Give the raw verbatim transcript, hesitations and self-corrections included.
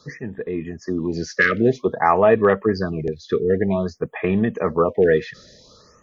Reparations Agency was established with Allied representatives to organize the payment of reparations.